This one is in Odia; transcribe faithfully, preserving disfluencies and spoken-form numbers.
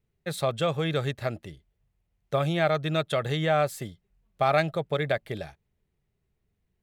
ସଜ ହୋଇ ରହିଥାନ୍ତି, ତହିଁ ଆରଦିନ ଚଢ଼େଇଆ ଆସି, ପାରାଙ୍କ ପରି ଡାକିଲା ।